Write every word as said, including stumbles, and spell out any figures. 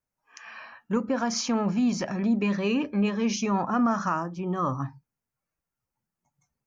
L'opération vise à libérer les régions Amhara du Nord.